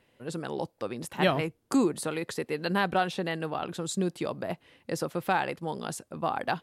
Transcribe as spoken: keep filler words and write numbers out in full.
Det är som en lottovinst. Herregud så lyxigt. I den här branschen ännu var liksom snuttjobbet är så förfärligt mångas vardag.